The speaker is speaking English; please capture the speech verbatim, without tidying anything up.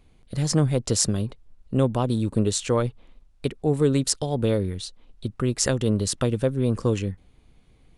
It has no head to smite, no body you can destroy. It overleaps all barriers. It breaks out in despite of every enclosure.